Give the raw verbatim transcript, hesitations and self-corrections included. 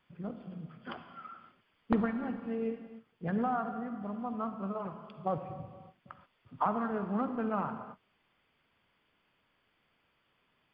இப்ப என்னாச்சு, எல்லா இடத்துலையும் பிரம்மன் தான் பிரதானம் பாசி. அதனுடைய குணங்கள்லாம்